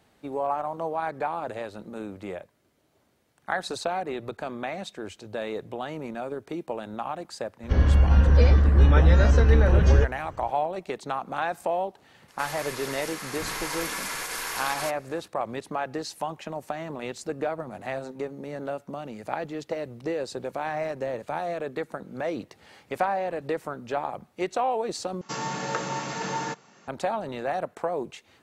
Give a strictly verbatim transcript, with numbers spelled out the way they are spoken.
Well, I don't know why God hasn't moved yet. Our society has become masters today at blaming other people and not accepting responsibility. We We're an alcoholic. It's not my fault. I have a genetic disposition. I have this problem. It's my dysfunctional family. It's the government hasn't given me enough money. If I just had this, and if I had that, if I had a different mate, if I had a different job, it's always some... I'm telling you, that approach